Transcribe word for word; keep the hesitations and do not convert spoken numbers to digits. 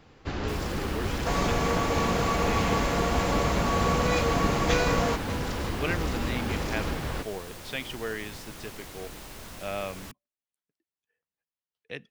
Whatever the name you have for it, Sanctuary is the typical. Um, it